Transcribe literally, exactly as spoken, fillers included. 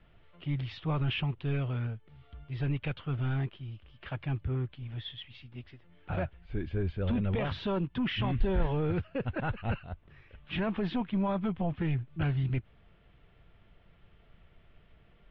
qui est l'histoire d'un chanteur euh, des années quatre-vingts qui, qui craque un peu, qui veut se suicider, et cetera. Enfin, ah, c'est, c'est, c'est toute rien personne, tout chanteur, euh, j'ai l'impression qu'ils m'ont un peu pompé ma vie, mais